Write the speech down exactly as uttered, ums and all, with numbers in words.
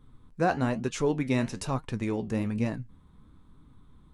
That night the troll began to talk to the old dame again.